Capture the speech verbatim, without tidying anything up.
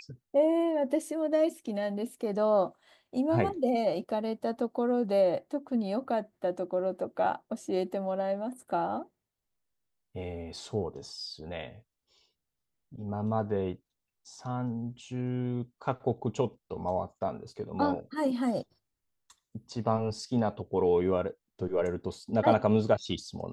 す。ええ、私も大好きなんですけど、今まはい。で行かれたところで、特に良かったところとか教えてもらえますか？えー、そうですね。今までさんじゅっカ国ちょっと回ったんですけどあ、も、はいはい。一番好きなところを言われ、と言われると、なはい。かなか難しい質問